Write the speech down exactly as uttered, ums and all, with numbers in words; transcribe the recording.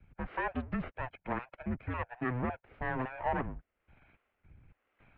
I found a dispatch point and the cab and went slowly on.